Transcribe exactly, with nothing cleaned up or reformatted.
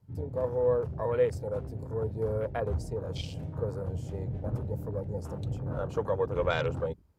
ahol, ahol észrevettük, hogy elég széles közönség be tudja fogadni ezt a kicsit. Nem, sokan voltak a városban.